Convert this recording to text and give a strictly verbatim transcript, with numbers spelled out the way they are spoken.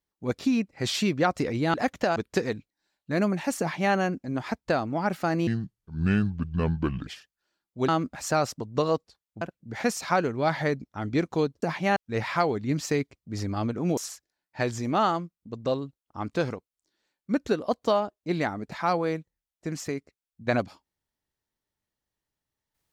وأكيد هالشي بيعطي أيام أكتر بالتقل، لأنه منحس أحياناً إنه حتى مو عارفانين منين بدنا نبلش، والأهم إحساس بالضغط، بحس حاله الواحد عم بيركض أحياناً ليحاول يمسك بزمام الأمور، هالزمام بتضل عم تهرب مثل القطة اللي عم تحاول تمسك ذنبها.